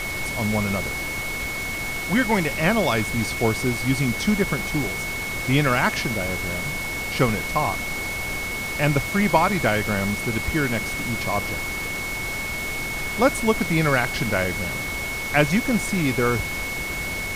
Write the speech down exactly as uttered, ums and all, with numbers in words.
on one another. We are going to analyze these forces using two different tools, the interaction diagram, shown at top, and the free body diagrams that appear next to each object. Let's look at the interaction diagram. As you can see, there are